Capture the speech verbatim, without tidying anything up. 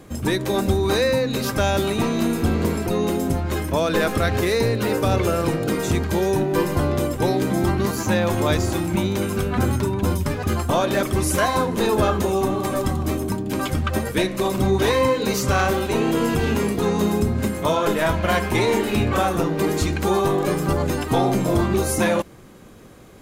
Vê como ele está lindo, olha pra aquele balão de cor, como no céu vai sumindo. Olha pro céu, meu amor, vê como ele está lindo, olha pra aquele balão de cor, como no céu.